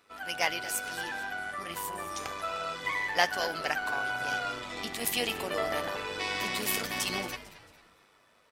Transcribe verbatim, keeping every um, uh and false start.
regali respiro, un rifugio. La tua ombra accoglie, i tuoi fiori colorano, i tuoi frutti nutri.